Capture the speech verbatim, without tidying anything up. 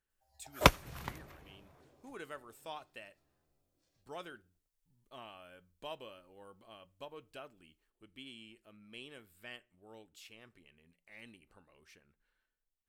to his career. I mean, who would have ever thought that Brother uh, Bubba or uh, Bubba Dudley would be a main event world champion in any promotion?